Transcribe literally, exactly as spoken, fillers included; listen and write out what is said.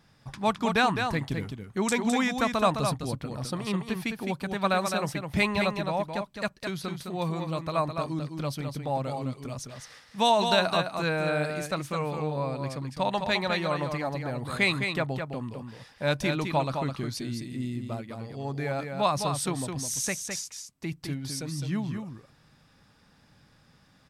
Vart går Vart den, den tänker, tänker du? du? Jo, den jo, går ju till Atalanta-supporterna som inte fick åka till Valencia. De fick pengarna tillbaka. ettusentvåhundra Atalanta-ultras och inte bara ultras. Valde att, att äh, istället för att liksom, ta de pengarna och göra någonting annat med dem, skänka bort dem då, äh, till lokala sjukhus i, i Bergamo. Och det var alltså en summa på sextio tusen euro.